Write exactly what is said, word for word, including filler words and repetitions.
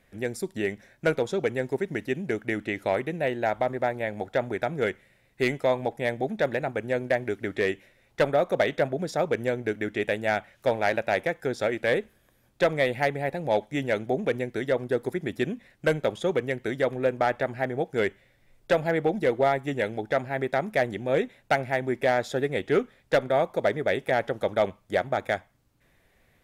nhân xuất viện, nâng tổng số bệnh nhân Covid mười chín được điều trị khỏi đến nay là ba mươi ba nghìn một trăm mười tám người. Hiện còn một nghìn bốn trăm lẻ năm bệnh nhân đang được điều trị, trong đó có bảy trăm bốn mươi sáu bệnh nhân được điều trị tại nhà, còn lại là tại các cơ sở y tế. Trong ngày hai mươi hai tháng một, ghi nhận bốn bệnh nhân tử vong do Covid mười chín, nâng tổng số bệnh nhân tử vong lên ba trăm hai mươi mốt người. Trong hai mươi bốn giờ qua, ghi nhận một trăm hai mươi tám ca nhiễm mới, tăng hai mươi ca so với ngày trước, trong đó có bảy mươi bảy ca trong cộng đồng, giảm ba ca.